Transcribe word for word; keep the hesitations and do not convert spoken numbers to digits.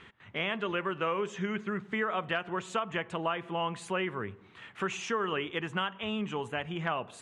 and deliver those who through fear of death were subject to lifelong slavery. For surely it is not angels that he helps,